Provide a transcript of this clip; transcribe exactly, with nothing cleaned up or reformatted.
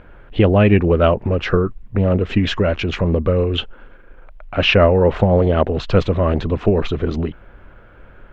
He alighted without much hurt, beyond a few scratches from the bows, a shower of falling apples testifying to the force of his leap.